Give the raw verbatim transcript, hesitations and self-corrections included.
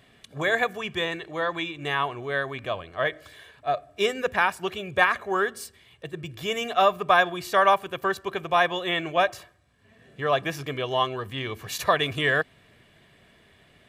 Where have we been, where are we now, and where are we going? All right. Uh, in the past, looking backwards at the beginning of the Bible, we start off with the first book of the Bible in what? You're like, this is going to be a long review if we're starting here.